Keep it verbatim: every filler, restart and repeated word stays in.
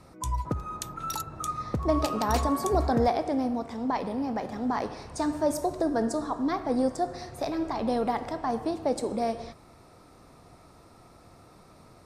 Bên cạnh đó, trong suốt một tuần lễ từ ngày một tháng bảy đến ngày bảy tháng bảy, trang Facebook Tư vấn Du học Mát và YouTube sẽ đăng tải đều đặn các bài viết về chủ đề